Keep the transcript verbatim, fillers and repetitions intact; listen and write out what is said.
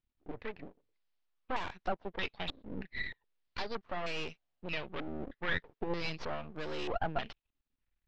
we're taking? Yeah, that's a great question. I would say, you know, when we're experiencing really immense